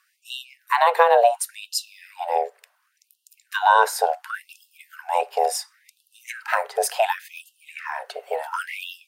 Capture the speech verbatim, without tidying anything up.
And that kind of leads me to, you know, the last sort of point you want to make is the impact this kilo feed really had, you know, on a